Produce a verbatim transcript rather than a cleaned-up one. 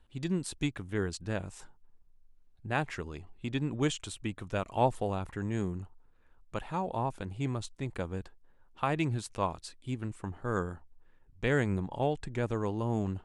He didn't speak of Vera's death. Naturally, he didn't wish to speak of that awful afternoon, but how often he must think of it, hiding his thoughts even from her, bearing them all together alone.